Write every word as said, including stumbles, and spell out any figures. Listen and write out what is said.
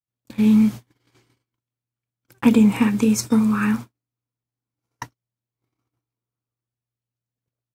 And I didn't have these for a while.